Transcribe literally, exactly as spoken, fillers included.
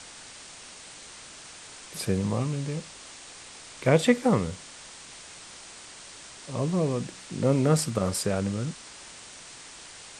Senin var mıydı ya? Gerçekten mi? Allah Allah. Na- Nasıl dans yani böyle?